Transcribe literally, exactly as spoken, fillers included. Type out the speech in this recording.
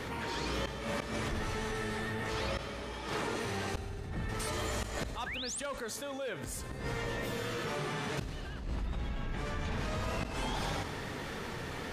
Optimus Joker still lives.